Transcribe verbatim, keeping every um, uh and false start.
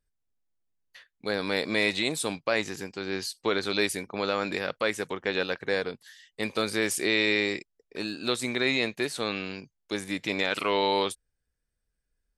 Bueno, Me- Medellín son países, entonces por eso le dicen como la bandeja paisa, porque allá la crearon. Entonces, eh, el- los ingredientes son, pues di- tiene arroz,